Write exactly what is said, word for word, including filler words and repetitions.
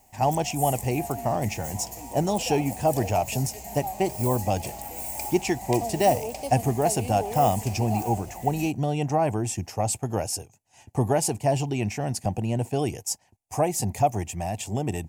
how much you want to pay for car insurance, and they'll show you coverage options that fit your budget. Get your quote today at Progressive dot com to join the over twenty-eight million drivers who trust Progressive. Progressive Casualty Insurance Company and Affiliates. Price and coverage match limited